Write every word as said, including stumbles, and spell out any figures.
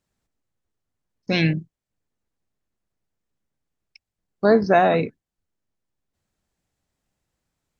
Sim, pois é.